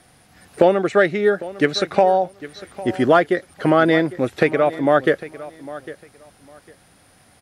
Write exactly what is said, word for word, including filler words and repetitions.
Phone number's right here. Give us a call. If you like it, come on in. Let's take it off the market.